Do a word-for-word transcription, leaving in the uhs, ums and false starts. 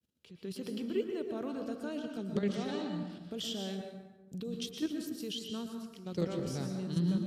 То есть это гибридная порода, такая же, как большая, большая, до четырнадцати-шестнадцати килограмм. Тоже, да.